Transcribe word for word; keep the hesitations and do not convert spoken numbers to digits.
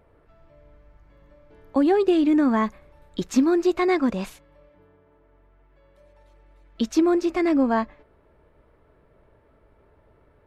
泳いでいるのは一文字タナゴです。一文字タナゴは